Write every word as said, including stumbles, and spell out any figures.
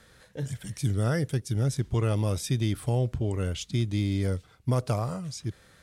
Effectivement, effectivement, c'est pour ramasser des fonds pour acheter des euh, moteurs. C'est